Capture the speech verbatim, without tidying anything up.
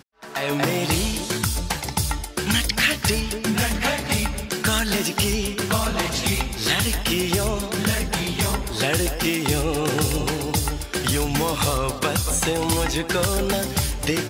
ऐ मेरी नटखटी नटखटी कॉलेज की कॉलेज की लड़कियों लड़कियों लड़कियों यूं मोहब्बत से मुझको न देख